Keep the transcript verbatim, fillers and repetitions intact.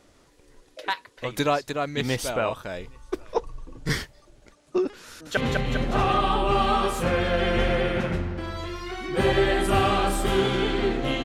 Cack oh, did I did I misspell? Okay. jump, jump, jump, jump.